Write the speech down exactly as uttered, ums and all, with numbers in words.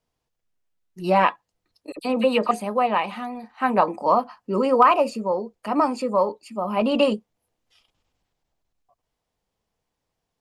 Dạ, nên bây giờ con sẽ quay lại hang hang động của Lũ Yêu Quái đây sư phụ. Cảm ơn sư phụ, sư phụ hãy đi đi.